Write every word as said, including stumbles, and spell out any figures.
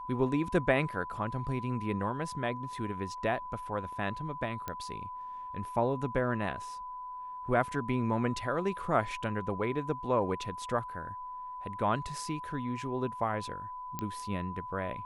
We will leave the banker contemplating the enormous magnitude of his debt before the phantom of bankruptcy, and follow the Baroness, who, after being momentarily crushed under the weight of the blow which had struck her, had gone to seek her usual adviser, Lucien Debray.